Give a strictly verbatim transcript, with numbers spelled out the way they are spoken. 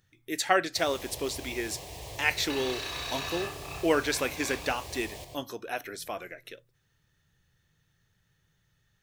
It's hard to tell if it's supposed to be his actual uncle or just like his adopted uncle after his father got killed.